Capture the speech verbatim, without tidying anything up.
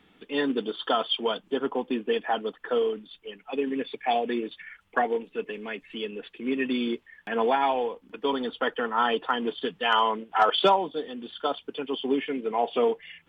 in to discuss what difficulties they've had with codes in other municipalities, problems that they might see in this community, and allow the building inspector and I time to sit down ourselves and discuss potential solutions, and also